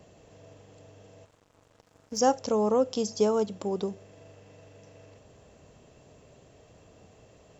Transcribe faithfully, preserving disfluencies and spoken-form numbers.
завтра уроки сделать буду